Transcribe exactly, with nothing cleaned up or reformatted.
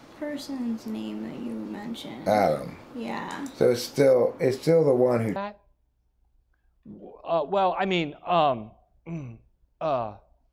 person's name that you mentioned. Adam. Yeah. So it's still it's still the one who. Uh, well, I mean, um, uh.